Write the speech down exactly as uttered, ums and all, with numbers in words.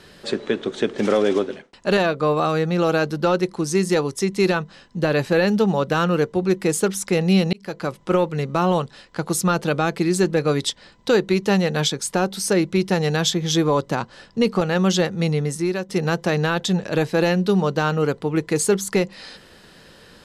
dvadeset petog septembra ove godine. Reagovao je Milorad Dodik uz izjavu, citiram, da referendum o danu Republike Srpske nije nikakav probni balon, kako smatra Bakir Izetbegović. To je pitanje našeg statusa i pitanje naših života. Niko ne može minimizirati na taj način referendum o danu Republike Srpske,